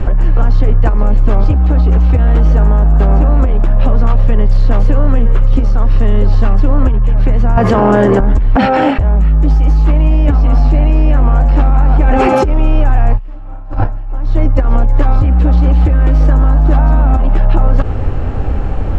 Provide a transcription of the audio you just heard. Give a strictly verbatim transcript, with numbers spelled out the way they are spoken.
Line straight down my throat. She push it, feelings on my throat. Too many hoes, I'm finna choke. Too many kiss, I'm finna choke. Too many fears, I don't wanna know. Bitch, she's finny, she's finny on my car. Y'all don't give me all that. Line straight down my throat. She push it, feelings on my throat. Too many hoes.